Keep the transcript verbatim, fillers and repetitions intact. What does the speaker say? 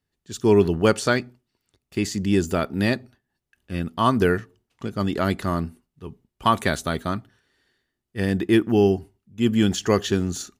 just go to the website, casey diaz dot net, and on there, click on the icon, the podcast icon, and it will give you instructions